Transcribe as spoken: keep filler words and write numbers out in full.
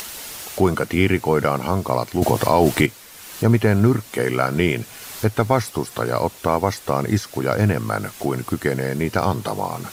Kuinka tiirikoidaan hankalat lukot auki ja miten nyrkkeillään niin, että vastustaja ottaa vastaan iskuja enemmän kuin kykenee niitä antamaan.